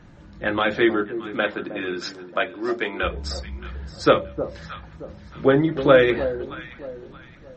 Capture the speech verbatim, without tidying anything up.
And my favorite method is by grouping notes. So, when you play